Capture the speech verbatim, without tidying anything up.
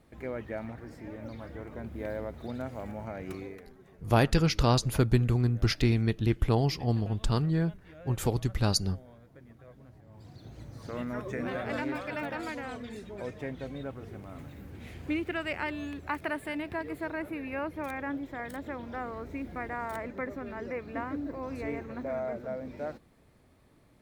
Que vayamos recibiendo mayor cantidad de vacunas, vamos a ir. Weitere Straßenverbindungen bestehen mit Les Planches-en-Montagne und Fort du Plasne. Ministro, de al AstraZeneca que se recibió, se va a garantizar la segunda dosis para el personal de blanco y hay algunas.